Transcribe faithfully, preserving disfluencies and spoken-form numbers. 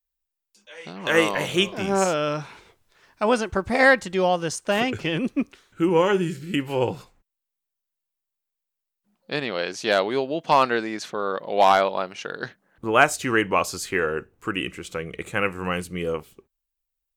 I, I, I hate these. Uh, I wasn't prepared to do all this thanking. Who are these people? Anyways, yeah, we'll we'll ponder these for a while, I'm sure. The last two raid bosses here are pretty interesting. It kind of reminds me of